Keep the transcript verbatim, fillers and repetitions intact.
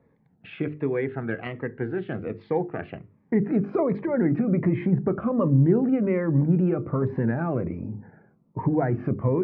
shift away from their anchored positions. It's soul-crushing. It's, it's so extraordinary, too, because she's become a millionaire media personality who I suppose